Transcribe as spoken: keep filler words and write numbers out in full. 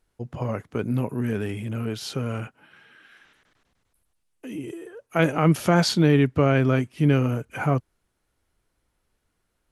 park, but not really. You know, it's uh, I, I'm fascinated by like you know how